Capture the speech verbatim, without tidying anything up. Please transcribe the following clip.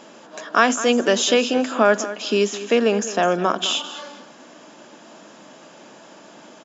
I think the shaking hurt his feelings very much.